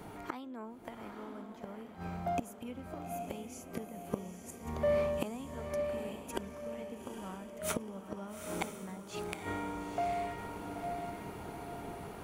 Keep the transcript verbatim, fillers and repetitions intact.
I know that I will enjoy this beautiful space to the fullest, and I hope to create incredible art full of love and magic.